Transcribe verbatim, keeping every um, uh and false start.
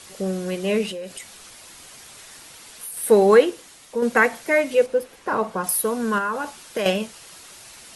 com um energético, foi com taquicardia para o hospital, passou mal até